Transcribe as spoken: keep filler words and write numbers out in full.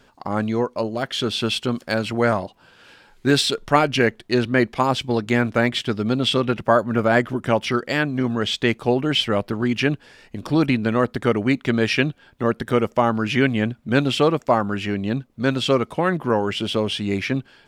on your Alexa system as well. This project is made possible again thanks to the Minnesota Department of Agriculture and numerous stakeholders throughout the region, including the North Dakota Wheat Commission, North Dakota Farmers Union, Minnesota Farmers Union, Minnesota Corn Growers Association,